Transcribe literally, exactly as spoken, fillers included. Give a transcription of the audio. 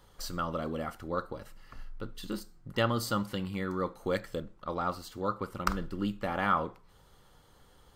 X M L that I would have to work with. But to just demo something here real quick that allows us to work with it, I'm going to delete that out.